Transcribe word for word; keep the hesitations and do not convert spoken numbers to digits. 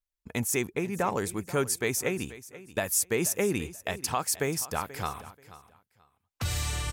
and save eighty dollars with code space eighty. That's space eighty at Talkspace dot com.